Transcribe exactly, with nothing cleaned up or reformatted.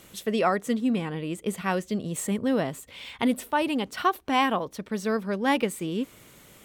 for the Arts and Humanities is housed in East Saint Louis, and it's fighting a tough battle to preserve her legacy